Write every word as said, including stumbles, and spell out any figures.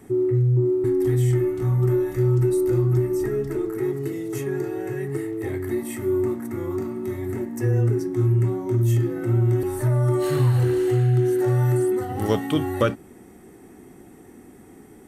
Трещина в районе стал прийти до крепкий чай. Я кричу в окно, но мне хотелось бы молчать. Вот тут по...